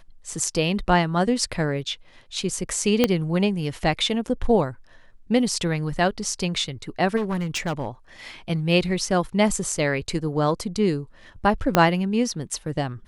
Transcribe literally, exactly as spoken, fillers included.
Sustained by a mother's courage, she succeeded in winning the affection of the poor, ministering without distinction to everyone in trouble, and made herself necessary to the well-to-do by providing amusements for them.